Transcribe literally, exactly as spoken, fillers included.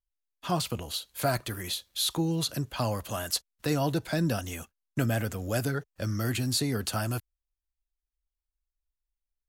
Hospitals, factories, schools, and power plants, they all depend on you. No matter the weather, emergency, or time of